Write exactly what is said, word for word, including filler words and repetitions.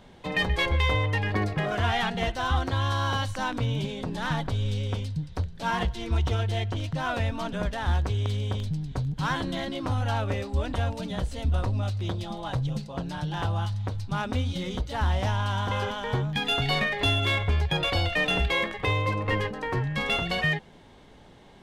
Orayande taona sami nadi karti mochode tikawe mondo dagi aneni morawe wonda wunya semba uma pinyo wachopo na lawa mami ye itaya